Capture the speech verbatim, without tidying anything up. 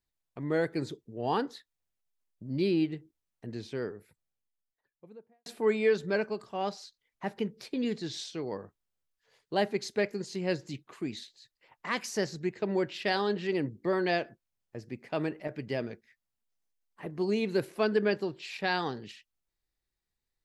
Americans want, need, and deserve. Over the past four years, medical costs have continued to soar. Life expectancy has decreased. Access has become more challenging, and burnout has become an epidemic. I believe the fundamental challenge